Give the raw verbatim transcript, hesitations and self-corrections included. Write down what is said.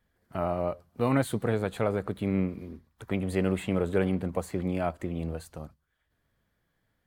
Uh, ono je super, že začala jako tím takovým tím zjednodušeným rozdělením ten pasivní a aktivní investor.